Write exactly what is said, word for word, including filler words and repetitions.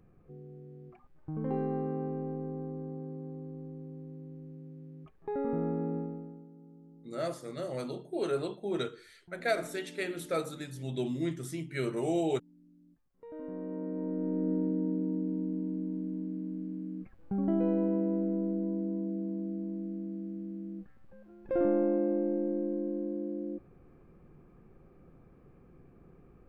Nossa, não, é loucura, é loucura. Mas, cara, você sente que aí nos Estados Unidos mudou muito, assim, piorou?